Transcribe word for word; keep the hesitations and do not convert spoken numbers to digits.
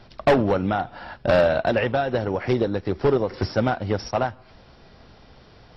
أول ما العبادة الوحيدة التي فرضت في السماء هي الصلاة.